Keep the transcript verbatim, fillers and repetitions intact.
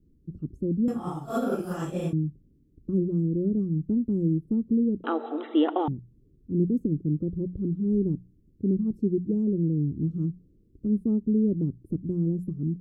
ขับโซเดียมออกก็เลยกลายเป็นไตวายเรื้อรังต้องไปฟอกเลือดเอาของเสียออกอันนี้ก็ส่งผลกระทบทำให้แบบคุณภาพชีวิตแย่ลงเลยนะคะต้องฟอกเลือดแบบสัปดาห์ละสาม